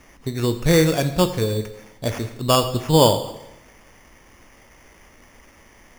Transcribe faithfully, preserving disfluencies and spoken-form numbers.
He grew pale and tottered as if about to fall.